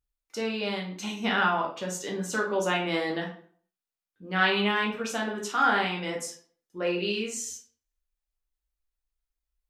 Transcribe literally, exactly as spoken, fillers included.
day in, day out, just in the circles I'm in, ninety-nine percent of the time, it's ladies